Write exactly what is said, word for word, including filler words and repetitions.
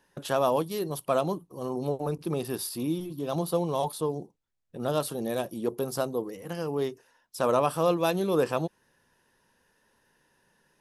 chava, oye, nos paramos en algún momento y me dice, sí, llegamos a un Oxxo, en una gasolinera, y yo pensando, verga, güey, se habrá bajado al baño y lo dejamos